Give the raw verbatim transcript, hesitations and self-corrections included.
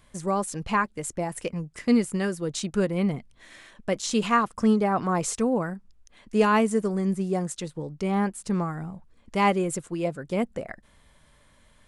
Ralston packed this basket and goodness knows what she put in it. But she half cleaned out my store. The eyes of the Lindsay youngsters will dance tomorrow. That is, if we ever get there.